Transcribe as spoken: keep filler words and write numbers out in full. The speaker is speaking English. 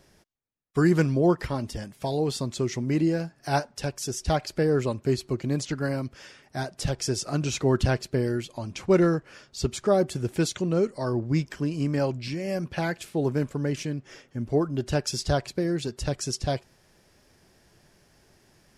For even more content, follow us on social media at Texas Taxpayers on Facebook and Instagram, at Texas underscore taxpayers on Twitter. Subscribe to the Fiscal Note, our weekly email jam-packed full of information important to Texas taxpayers at Texas Tax.